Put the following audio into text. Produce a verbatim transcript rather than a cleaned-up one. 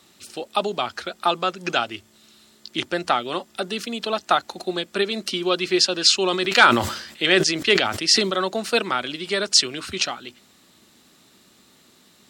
Abu Bakr al-Baghdadi. Il Pentagono ha definito l'attacco come preventivo a difesa del suolo americano e i mezzi impiegati sembrano confermare le dichiarazioni ufficiali.